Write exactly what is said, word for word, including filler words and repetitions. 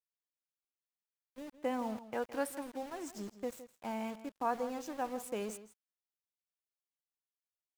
Então, eu trouxe algumas dicas é, que podem ajudar vocês